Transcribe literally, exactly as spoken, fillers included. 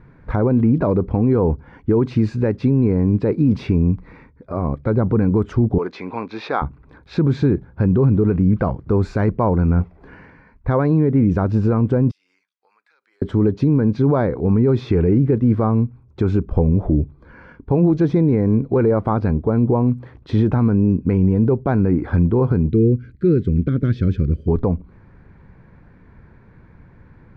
台湾离岛的朋友，尤其是在今年在疫情呃大家不能够出国的情况之下，是不是很多很多的离岛都塞爆了呢？台湾音乐地理杂志这张专辑，我们特别除了金门之外，我们又写了一个地方，就是澎湖。澎湖这些年为了要发展观光，其实他们每年都办了很多很多各种大大小小的活动。